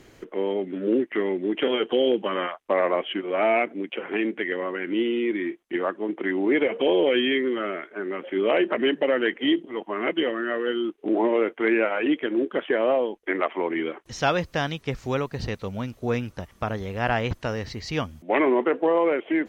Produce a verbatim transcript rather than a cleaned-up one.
Oh, mucho, mucho de todo para, para la ciudad, mucha gente que va a venir y, y va a contribuir a todo ahí en la, en la ciudad y también para el equipo. Los fanáticos van a ver un juego de estrellas ahí que nunca se ha dado en la Florida. ¿Sabes, Tani, qué fue lo que se tomó en cuenta para llegar a esta decisión? Bueno, no te puedo decir